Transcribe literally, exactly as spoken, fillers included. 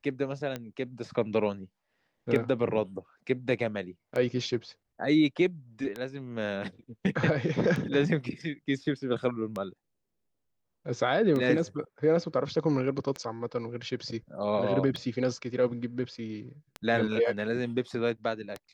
كبده مثلا، كبده اسكندراني، كبده بالرده، كبده جملي، اي كيس شيبسي، اي كبد لازم لازم كيس شيبسي بالخل والملح. بس عادي، في ناس ب... في ناس ما بتعرفش تاكل من غير بطاطس عامه وغير شيبسي، من غير بيبسي. في ناس كتير قوي بتجيب بيبسي. لا لا, لا انا لازم بيبسي دايت بعد الاكل.